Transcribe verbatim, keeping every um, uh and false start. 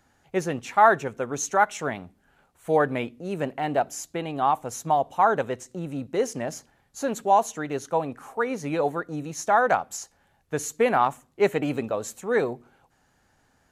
is in charge of the restructuring. Ford may even end up spinning off a small part of its E V business, since Wall Street is going crazy over E V startups. The spin-off, if it even goes through,